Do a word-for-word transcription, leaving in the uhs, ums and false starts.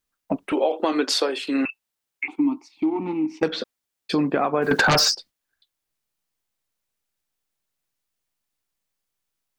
ob du auch mal mit solchen Informationen, Selbstinformationen gearbeitet hast.